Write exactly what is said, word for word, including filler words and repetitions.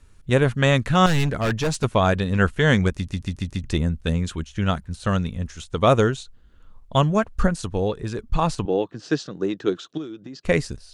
Yet if mankind are justified in interfering with in things which do not concern the interest of others, on what principle is it possible consistently to exclude these cases?